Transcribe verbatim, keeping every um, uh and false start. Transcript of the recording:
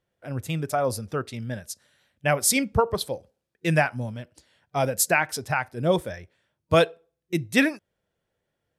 and retained the titles in thirteen minutes. Now, it seemed purposeful in that moment uh, that Stacks attacked Enofe, but it didn't